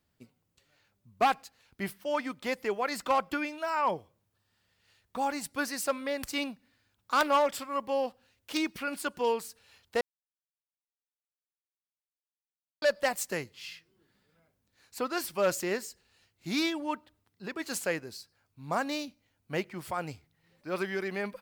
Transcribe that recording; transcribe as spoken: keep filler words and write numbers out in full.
But before you get there, what is God doing now? God is busy cementing unalterable key principles that at that stage. So this verse is, he would, let me just say this, money make you funny. Those of you remember?